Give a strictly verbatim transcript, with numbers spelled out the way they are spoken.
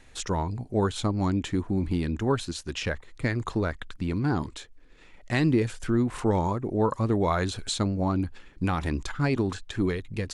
Strong or someone to whom he endorses the check can collect the amount. And if through fraud or otherwise someone not entitled to it gets